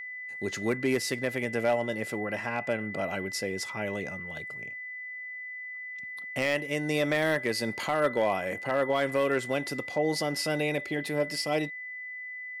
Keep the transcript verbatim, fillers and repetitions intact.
which would be a significant development if it were to happen, but I would say is highly unlikely. And in the Americas, in Paraguay, Paraguayan voters went to the polls on Sunday and appear to have decided